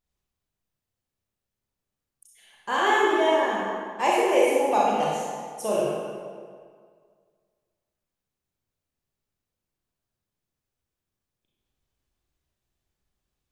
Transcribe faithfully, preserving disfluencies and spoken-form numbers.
Ah, mira. A ese le decimos papitas, solo.